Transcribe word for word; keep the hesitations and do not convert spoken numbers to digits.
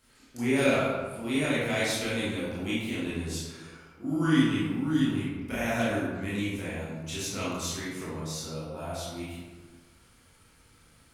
We had a we had a guy spending the the weekend in his really, really battered minivan just down the street from us uh, last week.